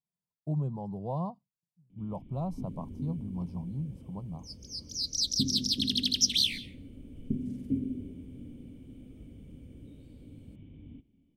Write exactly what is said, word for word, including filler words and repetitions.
au même endroit, leur place à partir du mois de janvier jusqu'au mois de mars.